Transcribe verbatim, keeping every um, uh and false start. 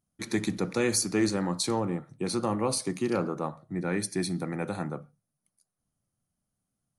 tekitab täiesti teise emotsiooni ja seda on raske kirjeldada, mida Eesti esindamine tähendab.